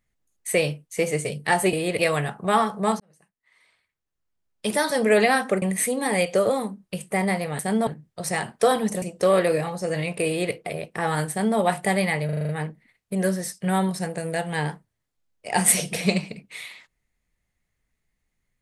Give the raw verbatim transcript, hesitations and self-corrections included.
Sí, sí, sí, sí. Así que bueno, vamos, vamos a empezar. Estamos en problemas porque encima de todo están alemán. O sea, todas nuestras y todo lo que vamos a tener que ir eh, avanzando va a estar en alemán. Entonces no vamos a entender nada. Así que